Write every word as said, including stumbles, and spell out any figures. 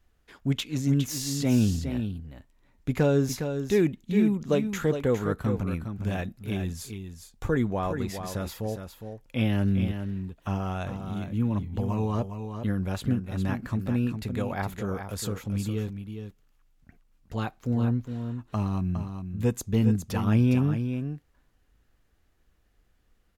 which is which insane. Is insane. Because, because, dude, you, dude, like, you tripped, like, over, tripped a company over a company that, that is, is pretty wildly, pretty wildly successful, successful, and, and uh, uh, you, you want to blow up, blow up your investment, your investment in that company, that company to go after, to go after a social media, a social media platform, platform um, um, that's been that's dying. Been dying.